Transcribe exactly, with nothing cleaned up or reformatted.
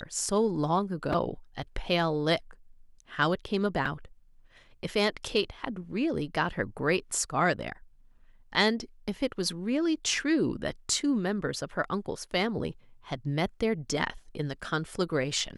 so long ago at Pale Lick, how it came about, if Aunt Kate had really got her great scar there, and if it was really true that two members of her uncle's family had met their death in the conflagration.